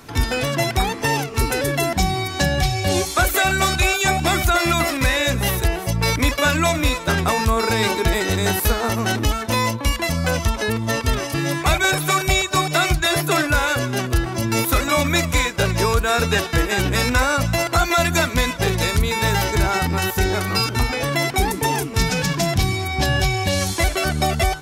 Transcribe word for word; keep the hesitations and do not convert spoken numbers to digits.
Pasan los días, pasan los meses, mi palomita aún no regresa. Al ver su nido tan desolado, solo me queda llorar de pena, amargamente de mi desgracia.